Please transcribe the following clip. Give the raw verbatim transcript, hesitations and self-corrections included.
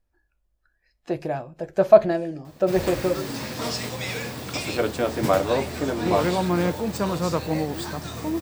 Ty krávo, tak to fakt nevím, no. To bych jako... A jsi radši na ty Marvelovky nebo máš? Marvela má nějakou samozřejmě takovou stavu.